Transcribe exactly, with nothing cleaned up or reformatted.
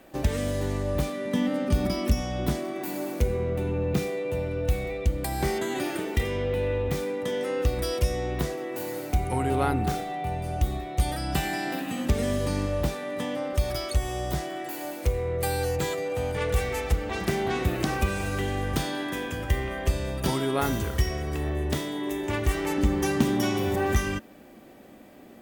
Oriolanda. Oriolanda.